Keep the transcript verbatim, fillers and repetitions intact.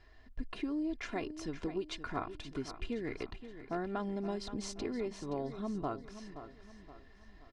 Peculiar traits of the witchcraft of this period are among the most mysterious of all humbugs.